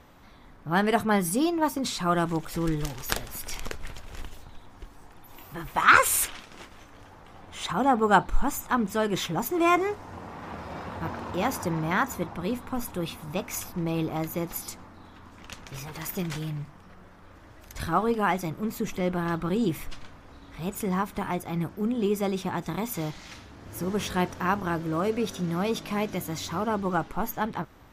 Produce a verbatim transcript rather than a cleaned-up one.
Wollen wir doch mal sehen, was in Schauderburg so los ist. Was? Schauderburger Postamt soll geschlossen werden? Ab ersten März wird Briefpost durch Wexmail ersetzt. Wie soll das denn gehen? Trauriger als ein unzustellbarer Brief. Rätselhafter als eine unleserliche Adresse. So beschreibt Abra gläubig die Neuigkeit, dass das Schauderburger Postamt am